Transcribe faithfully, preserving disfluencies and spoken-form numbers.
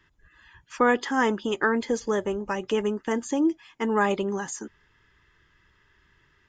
For a time he earned his living by giving fencing and riding lessons.